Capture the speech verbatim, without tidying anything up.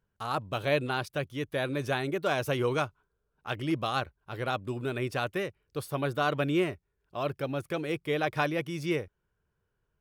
آپ بغیر ناشتہ کیے تیرنے جائیں گے تو ایسا ہی ہوگا۔ اگلی بار اگر آپ ڈوبنا نہیں چاہتے تو سمجھدار بنیے اور کم از کم ایک کیلا کھا لیا کیجیے۔